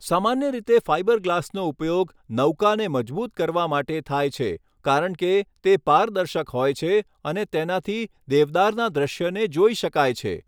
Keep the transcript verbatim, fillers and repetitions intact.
સામાન્ય રીતે ફાઇબરગ્લાસનો ઉપયોગ નૌકાને મજબૂત કરવા માટે થાય છે કારણ કે તે પારદર્શક હોય છે અને તેનાથી દેવદારના દૃશ્યને જોઈ શકાય છે.